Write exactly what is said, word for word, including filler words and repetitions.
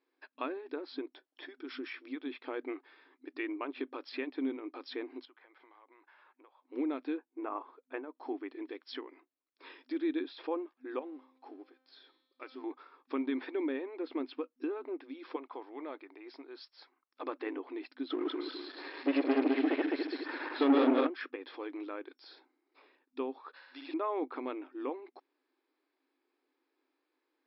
All das sind typische Schwierigkeiten, mit denen manche Patientinnen und Patienten zu kämpfen haben, noch Monate nach einer Covid-Infektion. Die Rede ist von Long-Covid, also von dem Phänomen, dass man zwar irgendwie von Corona genesen ist, aber dennoch nicht gesund ist, sondern an Spätfolgen leidet. Doch wie genau kann man Long-Covid